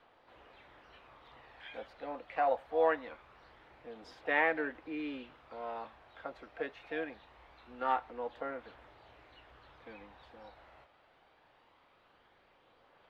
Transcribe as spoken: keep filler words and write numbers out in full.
That's going to California in standard E uh, concert pitch tuning, not an alternative tuning. So.